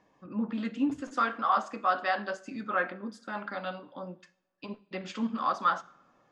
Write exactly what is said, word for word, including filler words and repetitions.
Mobile Dienste sollten ausgebaut werden, dass die überall genutzt werden können und in dem Stundenausmaß,